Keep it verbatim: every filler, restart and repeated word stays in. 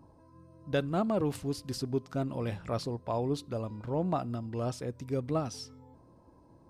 Dan nama Rufus disebutkan oleh Rasul Paulus dalam Roma enam belas ayat tiga belas.